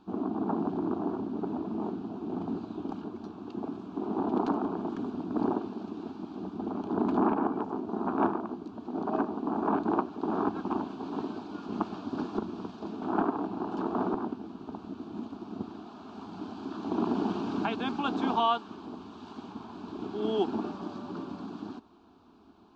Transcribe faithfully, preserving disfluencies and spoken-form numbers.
Hey, don't pull it too hard. Ooh.